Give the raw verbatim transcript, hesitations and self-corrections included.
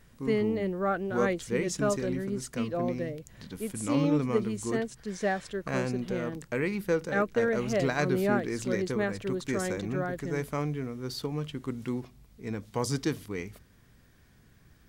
Thin and rotten ice he had felt under his feet all day. It seemed that he sensed disaster close at hand. I really felt I, Out there I, I was glad a few days later when I took the assignment, because him. I found, you know, there's so much you could do in a positive way.